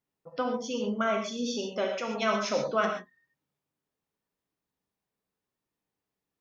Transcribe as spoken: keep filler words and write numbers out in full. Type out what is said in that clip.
动静脉畸形的重要手段。